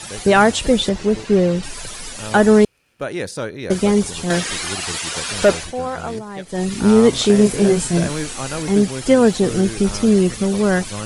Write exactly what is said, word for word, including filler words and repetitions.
The Archbishop withdrew, um, uttering but yeah, so, yeah, against her. But poor Eliza knew um, that she was innocent and, and diligently continued her work